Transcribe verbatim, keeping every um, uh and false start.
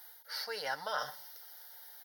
schema